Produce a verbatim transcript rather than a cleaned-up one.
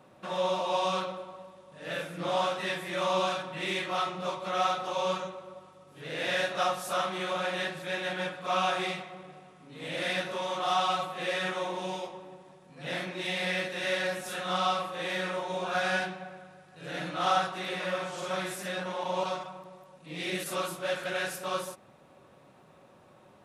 Christus